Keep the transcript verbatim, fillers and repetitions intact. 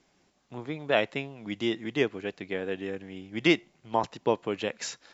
moving back I think we did we did a project together didn't we we did multiple projects